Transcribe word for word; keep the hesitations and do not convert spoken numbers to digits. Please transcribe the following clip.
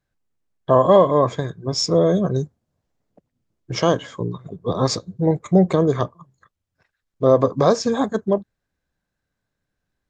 اه اه اه فاهم، بس آه يعني مش عارف والله. بس ممكن ممكن عندي حق. ب- ب- بحس في حاجات